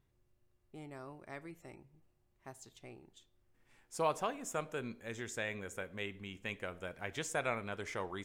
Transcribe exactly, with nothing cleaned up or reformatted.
You know, everything has to change. So I'll tell you something as you're saying this that made me think of that. I just said on another show recently.